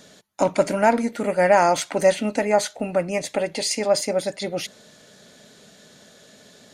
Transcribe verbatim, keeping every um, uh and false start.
El Patronat li atorgarà els poders notarials convenients per exercir les seves atribucions.